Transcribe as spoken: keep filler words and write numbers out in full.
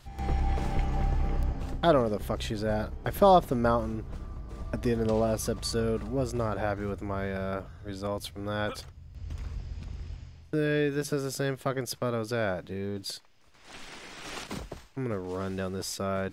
I don't know where the fuck she's at. I fell off the mountain at the end of the last episode. Was not happy with my uh, results from that. This is the same fucking spot I was at, dudes. I'm gonna run down this side.